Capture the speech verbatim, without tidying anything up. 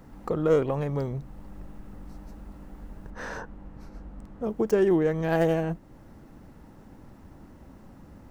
ก็เลิกแล้วไงมึงแล้วกูจะอยู่ยังไงอะ